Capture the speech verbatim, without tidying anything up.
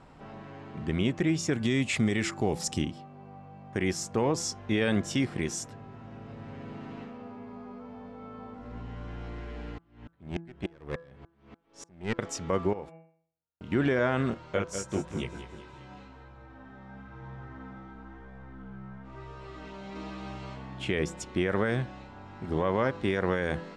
Дмитрий Сергеевич Мережковский. Христос и Антихрист. Книга первая. Смерть богов. Юлиан Отступник. Часть первая. Глава первая.